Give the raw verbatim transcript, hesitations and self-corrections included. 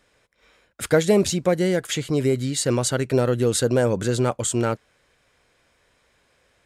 V každém případě, jak všichni vědí, se Masaryk narodil sedmého března osmnáct